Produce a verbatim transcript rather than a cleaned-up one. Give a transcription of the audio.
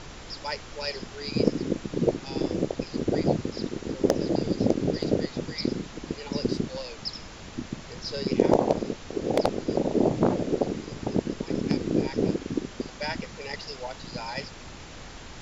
spike, flight, or freeze. Um, this is freeze. So what it'll do is freeze, freeze, freeze, and then it'll explode. And so you have to, you have a backup. The backup can actually watch his eyes.